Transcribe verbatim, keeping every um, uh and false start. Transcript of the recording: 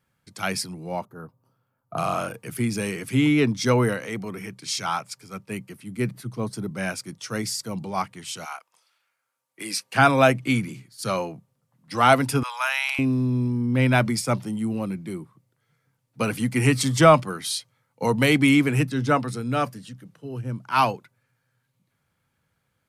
to Tyson Walker. Uh, if he's a if he and Joey are able to hit the shots, because I think if you get too close to the basket, Trace is gonna block your shot. He's kind of like Edey, so driving to the lane may not be something you want to do. But if you can hit your jumpers, or maybe even hit your jumpers enough that you can pull him out,